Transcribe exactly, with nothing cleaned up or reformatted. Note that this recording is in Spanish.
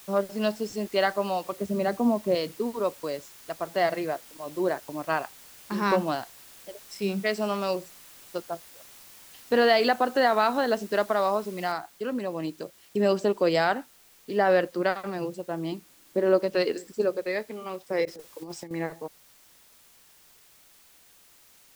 mejor si no se sintiera como, porque se mira como que duro, pues, la parte de arriba, como dura, como rara, Ajá. incómoda. Sí. Eso no me gustó tanto. Pero de ahí la parte de abajo, de la cintura para abajo, se mira, yo lo miro bonito. Y me gusta el collar, y la abertura me gusta también. Pero lo que te, sí, lo que te digo es que no me gusta eso, cómo se mira. Como...